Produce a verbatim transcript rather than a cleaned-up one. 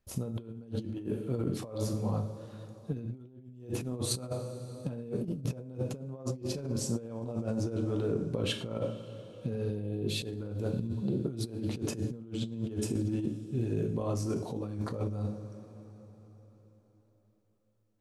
dönme gibi farz-ı muhal. Böyle bir niyetin olsa yani internetten vazgeçer misin veya ona benzer böyle başka e, şeylerden, özellikle teknolojinin getirdiği e, bazı kolaylıklardan?